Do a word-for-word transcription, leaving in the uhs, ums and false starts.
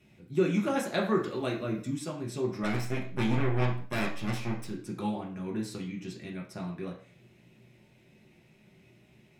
Yo, you guys ever like like do something so drastic, but you don't want that gesture to, to go unnoticed, so you just end up telling, be like,